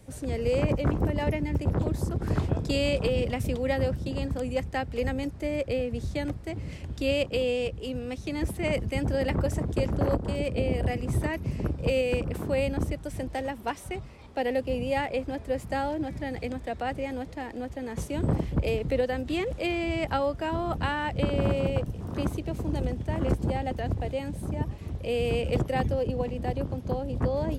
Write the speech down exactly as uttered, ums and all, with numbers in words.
Señalé en mis palabras en el discurso que eh, la figura de O'Higgins hoy día está plenamente eh, vigente, que eh, imagínense, dentro de las cosas que él tuvo que eh, realizar eh, fue, ¿no es cierto?, sentar las bases para lo que hoy día es nuestro Estado, nuestra, es nuestra patria, nuestra, nuestra nación, eh, pero también eh, abocado a eh, principios fundamentales, ya la transparencia, eh, el trato igualitario con todos y todas.